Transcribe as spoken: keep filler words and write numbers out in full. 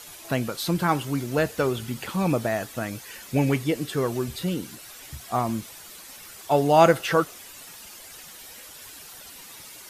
thing, but sometimes we let those become a bad thing when we get into a routine. Um, a lot of church